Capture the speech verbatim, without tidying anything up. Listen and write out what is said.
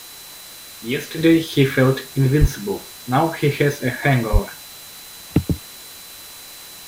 Yesterday he felt invincible, now he has a hangover.